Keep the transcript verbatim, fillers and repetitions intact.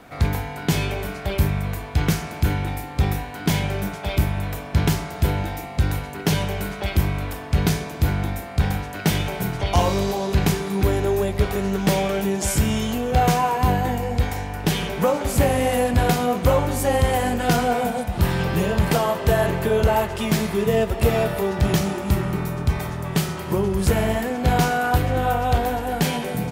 Could ever care for me, Rosanna.